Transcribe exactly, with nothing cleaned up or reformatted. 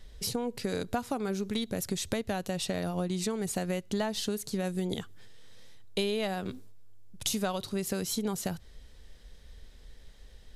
Que parfois moi j'oublie parce que je suis pas hyper attachée à la religion, mais ça va être la chose qui va venir. Et euh, tu vas retrouver ça aussi dans certains